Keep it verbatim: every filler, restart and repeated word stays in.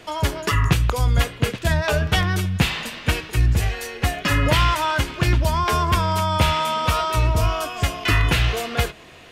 Come make me tell them what we want. Come make